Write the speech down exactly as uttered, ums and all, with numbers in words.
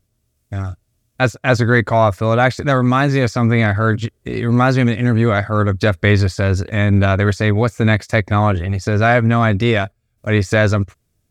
Yeah. That's, that's a great call out, Phil. It actually, that reminds me of something I heard. It reminds me of an interview I heard of Jeff Bezos says, and uh, they were saying, what's the next technology? And he says, I have no idea. But he says, I'm